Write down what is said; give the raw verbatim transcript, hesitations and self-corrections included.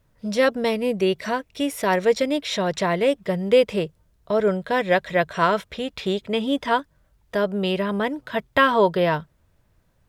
जब मैंने देखा कि सार्वजनिक शौचालय गंदे थे और उनका रखरखाव भी ठीक नहीं था तब मेरा मन खट्टा हो गया।